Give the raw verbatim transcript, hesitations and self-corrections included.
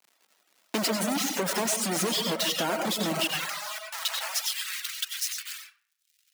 Intensiv befasst sie sich mit staatlichen